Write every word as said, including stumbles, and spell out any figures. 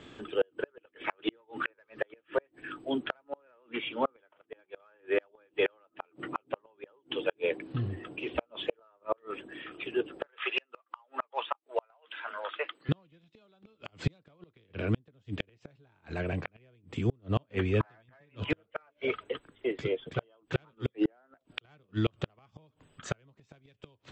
dentro del breve. Lo que se abrió concretamente ayer fue un tramo de la dos diecinueve, la carretera que va desde Agua de Terror hasta el, hasta el nuevo viaducto, o sea que mm. quizás no sé la, si tú te estás refiriendo a una cosa o a la otra, no lo sé. No, yo te estoy hablando, al fin y al cabo, lo que realmente nos interesa es la, la Gran Canaria veintiuno, ¿no? Evidentemente. Ah, los... está, sí, sí, sí, eso está ya, claro, lo, ya... claro, los trabajos, sabemos que se ha abierto